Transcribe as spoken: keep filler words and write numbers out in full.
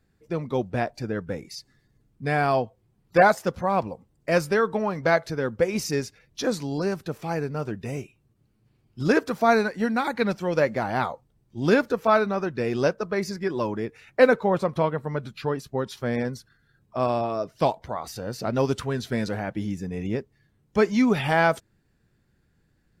them go back to their base. Now, that's the problem. As they're going back to their bases, just live to fight another day. Live to fight. An- You're not going to throw that guy out. Live to fight another day. Let the bases get loaded. And, of course, I'm talking from a Detroit sports fan's uh, thought process. I know the Twins fans are happy he's an idiot. But you have